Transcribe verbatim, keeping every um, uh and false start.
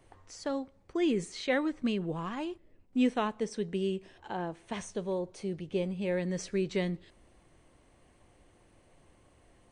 So please share with me why you thought this would be a festival to begin here in this region.